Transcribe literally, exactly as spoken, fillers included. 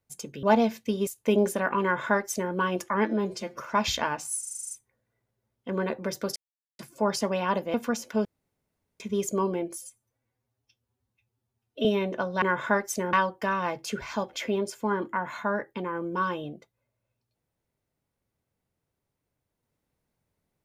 to be? What if these things that are on our hearts and our minds aren't meant to crush us, and we're, not, we're supposed to force our way out of it? If we're supposed to these moments and allow our hearts and allow God to help transform our heart and our mind